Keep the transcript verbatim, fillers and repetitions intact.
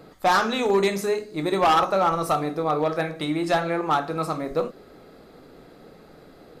family audience ഇവർ വാർത്ത കാണുന്ന സമയത്തും അതുപോലെ തന്നെ ടി വി ചാനലുകൾ മാറ്റുന്ന സമയത്തും